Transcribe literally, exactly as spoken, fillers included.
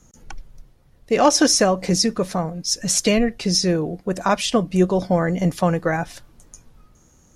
They also sell Kazooka-phones, a standard kazoo with optional bugle horn and phonograph.